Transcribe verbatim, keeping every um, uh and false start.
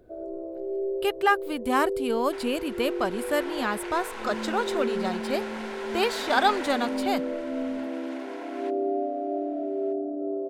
કેટલાક વિદ્યાર્થીઓ જે રીતે પરિસરની આસપાસ કચરો છોડી જાય છે, તે શરમજનક છે.